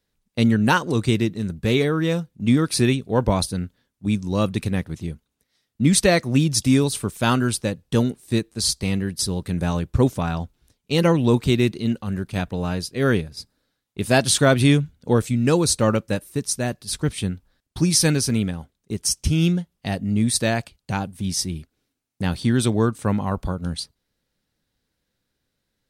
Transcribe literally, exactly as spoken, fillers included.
and you're not located in the Bay Area, New York City, or Boston, we'd love to connect with you. NewStack leads deals for founders that don't fit the standard Silicon Valley profile and are located in undercapitalized areas. If that describes you, or if you know a startup that fits that description, please send us an email. It's team at newstack dot v c. Now here's a word from our partners.